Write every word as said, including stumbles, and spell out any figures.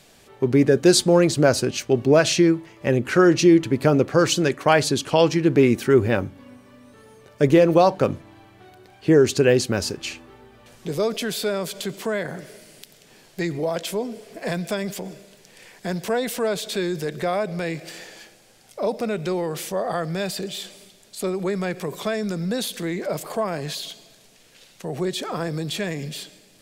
will be that this morning's message will bless you and encourage you to become the person that Christ has called you to be through Him. Again, welcome. Here's today's message. Devote yourselves to prayer. Be watchful and thankful. And pray for us too, that God may open a door for our message so that we may proclaim the mystery of Christ, for which I am in chains.